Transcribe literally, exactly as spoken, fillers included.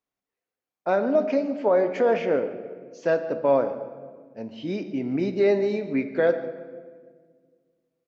"I'm looking for a treasure," said the boy, and he immediately regretted